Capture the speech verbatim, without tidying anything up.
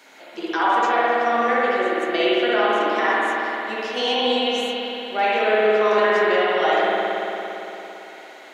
The Alpha Track glucometer, because it's made for dogs and cats, you can use regular